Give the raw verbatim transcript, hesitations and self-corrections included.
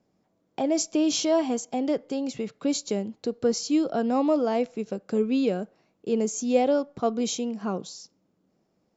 Anastasia has ended things with Christian to pursue a normal life with a career in a Seattle publishing house